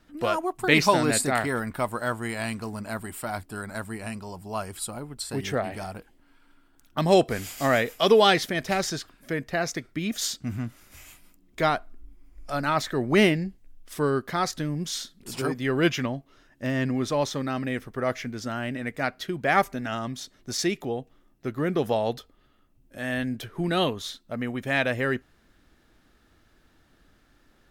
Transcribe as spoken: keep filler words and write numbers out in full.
But no, we're pretty holistic here and cover every angle and every factor and every angle of life. So I would say we you, try. you got it. I'm hoping. All right. Otherwise, fantastic, fantastic Beasts mm-hmm. got an Oscar win for costumes, the, the original, and was also nominated for production design. And it got two BAFTA noms, the sequel, The Grindelwald, and who knows? I mean, we've had a Harry